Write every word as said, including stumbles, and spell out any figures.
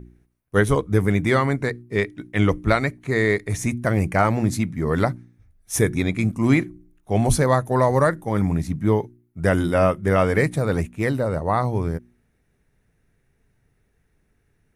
Por eso, definitivamente, eh, en los planes que existan en cada municipio, ¿verdad?, se tiene que incluir cómo se va a colaborar con el municipio de la, de la derecha, de la izquierda, de abajo, de...